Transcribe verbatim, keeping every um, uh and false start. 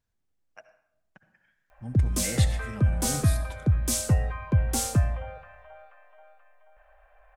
Vamos pro México, que vira monstro.